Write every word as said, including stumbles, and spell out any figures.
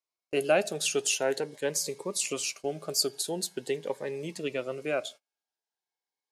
Der Leitungsschutzschalter begrenzt den Kurzschlussstrom konstruktionsbedingt auf einen niedrigeren Wert.